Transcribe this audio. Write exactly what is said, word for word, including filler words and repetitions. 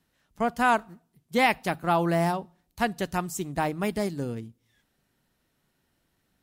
เพราะถ้าแยกจากเราแล้วท่านจะทำสิ่งใดไม่ได้เลย